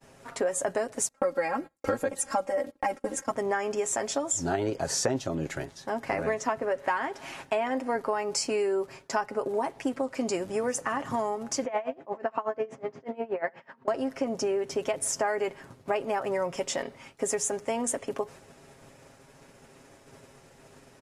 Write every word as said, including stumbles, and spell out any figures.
talk to us about this program. Perfect. It's called the, I believe it's called the ninety Essentials. ninety Essential Nutrients. Okay, right. We're going to talk about that, and we're going to talk about what people can do, viewers at home today, over the holidays and into the new year, what you can do to get started right now in your own kitchen, because there's some things that people